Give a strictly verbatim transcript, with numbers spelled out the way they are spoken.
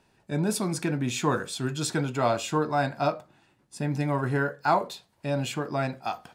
And this one's going to be shorter. So we're just going to draw a short line up. Same thing over here, out, and a short line up.